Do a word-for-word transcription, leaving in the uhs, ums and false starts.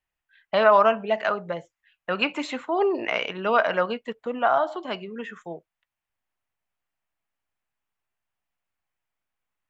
هيبقى وراه البلاك اوت بس. لو جبت الشيفون اللي هو لو جبت التل اقصد هجيب له شيفون.